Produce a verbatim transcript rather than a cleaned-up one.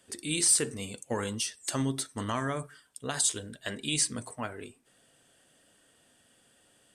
East Sydney, Orange, Tumut, Monaro, Lachlan and East Macquarie.